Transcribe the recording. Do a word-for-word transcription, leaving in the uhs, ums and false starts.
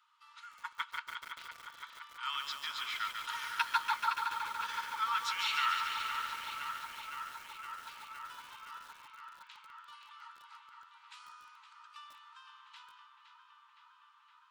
Alex is a sugar. Alex is sugar.